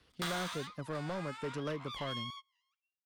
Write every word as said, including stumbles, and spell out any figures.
He mounted, and for a moment they delayed the parting.